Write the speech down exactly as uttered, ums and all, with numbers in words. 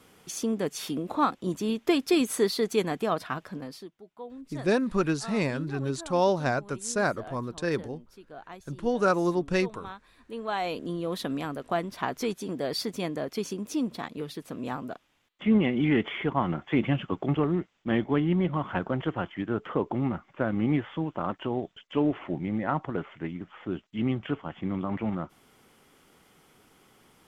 新的情况以及对这次事件的调查可能是不公正。 He then put his hand in his tall hat that sat upon the table and pulled out a little paper. 另外您有什么样的观察？最近的事件的最新进展又是怎么样的？今年一月七号呢，这一天是个工作日。美国移民和海关执法局的特工呢，在明尼苏达州州府明尼阿波利斯的一次移民执法行动当中呢，